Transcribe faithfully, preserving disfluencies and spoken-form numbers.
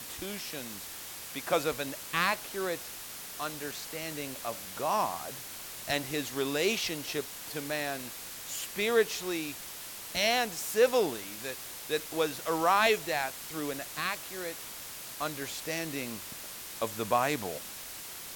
institutions because of an accurate understanding of God and his relationship to man spiritually and civilly that, that was arrived at through an accurate understanding of the Bible.